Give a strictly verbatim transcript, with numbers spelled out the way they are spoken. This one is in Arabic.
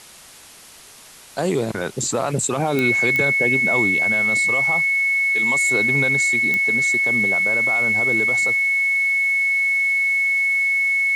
ايوه يعني الصراحه انا الصراحه الحاجات دي انا بتعجبني قوي، يعني انا الصراحه المصري القديم ده نفسي انت نفسي يكمل بقى بقى على الهبل اللي بيحصل.